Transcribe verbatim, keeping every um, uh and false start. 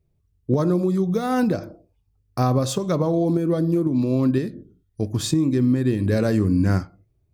Wano mu Uganda abasoga bawoomerwa nnyo lumonde okusinga emmere endala yonna.